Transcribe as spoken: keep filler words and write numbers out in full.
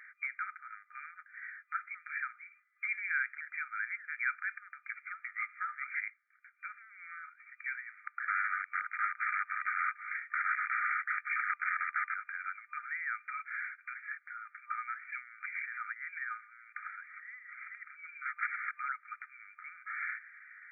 et d'autres encore. Martin Bouchardy, quelle est la culture de la ville de Gap? Répond aux questions des dessins et faits. Donnons-moi ce qui arrive. Elle va nous parler un peu de cette programmation riche et variée, mais avant tout ceci, ici, le plateau encore.